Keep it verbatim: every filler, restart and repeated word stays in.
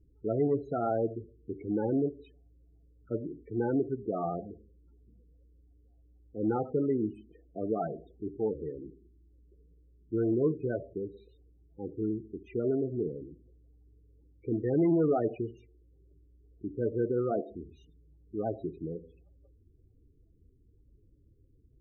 laying aside the commandments of the commandments of God, and not the least aright before him, doing no justice unto the children of men, condemning the righteous because of their righteous, righteousness,